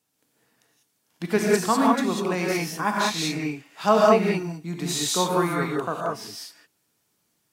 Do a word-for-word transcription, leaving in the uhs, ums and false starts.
Because it's coming to a place actually helping you discover your purpose.